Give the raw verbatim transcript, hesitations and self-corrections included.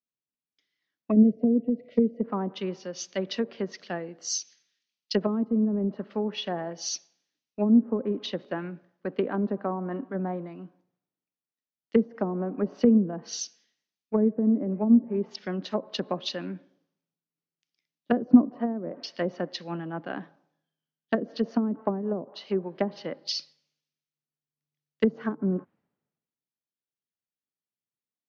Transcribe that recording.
When the soldiers crucified Jesus, they took his clothes, dividing them into four shares, one for each of them, with the undergarment remaining. This garment was seamless, woven in one piece from top to bottom. "Let's not tear it," they said to one another. "Let's decide by lot who will get it." This happened